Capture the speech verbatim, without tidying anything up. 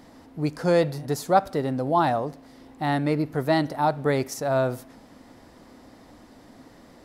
we could disrupt it in the wild and maybe prevent outbreaks of